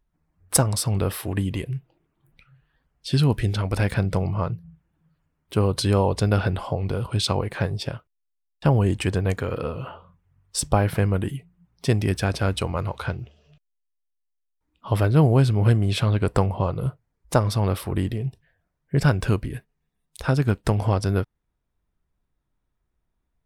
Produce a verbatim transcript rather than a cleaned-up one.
葬送的芙莉莲。其实我平常不太看动漫，就只有真的很红的会稍微看一下。像我也觉得那个 Spy Family 间谍家家酒蛮好看的。好，反正我为什么会迷上这个动画呢？葬送的芙莉莲，因为它很特别，它这个动画真的